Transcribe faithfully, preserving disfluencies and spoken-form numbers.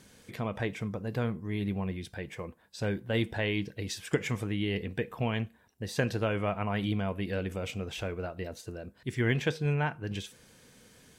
become a patron, but they don't really want to use Patreon. So they've paid a subscription for the year in Bitcoin. They sent it over and I emailed the early version of the show without the ads to them. If you're interested in that, then just